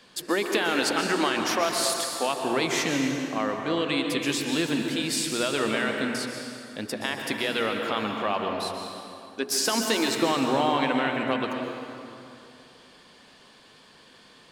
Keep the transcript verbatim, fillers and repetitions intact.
This breakdown has undermined trust, cooperation, our ability to just live in peace with other Americans and to act together on common problems. That something has gone wrong in American public